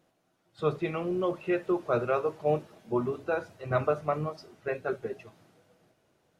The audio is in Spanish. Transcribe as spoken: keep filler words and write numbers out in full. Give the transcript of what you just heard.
Sostiene un objeto cuadrado con volutas en ambas manos frente al pecho.